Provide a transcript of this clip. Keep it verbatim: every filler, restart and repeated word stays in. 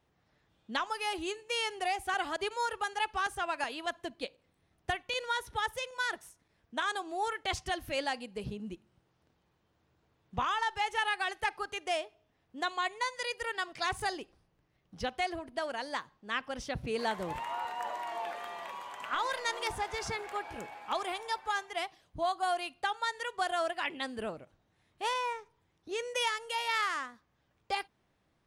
ನಮಗೆ ಹಿಂದಿ ಅಂದರೆ ಸರ್ ಹದಿಮೂರು ಬಂದರೆ ಪಾಸ್ ಅವಾಗ ಇವತ್ತಕ್ಕೆ ತರ್ಟೀನ್ ವಾಸ್ ಪಾಸಿಂಗ್ ಮಾರ್ಕ್ಸ್. ನಾನು ಮೂರು ಟೆಸ್ಟಲ್ಲಿ ಫೇಲ್ ಆಗಿದ್ದೆ ಹಿಂದಿ. ಭಾಳ ಬೇಜಾರಾಗಿ ಅಳ್ತಾ ಕೂತಿದ್ದೆ. ನಮ್ಮ ಅಣ್ಣಂದ್ರಿದ್ರು ನಮ್ಮ ಕ್ಲಾಸಲ್ಲಿ, ಜೊತೆಲಿ ಹುಟ್ಟಿದವ್ರಲ್ಲ, ನಾಲ್ಕು ವರ್ಷ ಫೇಲ್ ಆದವರು. ಅವ್ರು ನನಗೆ ಸಜೆಷನ್ ಕೊಟ್ಟರು. ಅವ್ರು ಹೆಂಗಪ್ಪ ಅಂದರೆ ಹೋಗೋರಿಗೆ ತಮ್ಮಂದ್ರು, ಬರೋವ್ರಿಗೆ ಅಣ್ಣಂದ್ರು. ಅವರು ಏ ಹಿಂದಿ ಹಂಗೆಯಾ ಟೆಕ್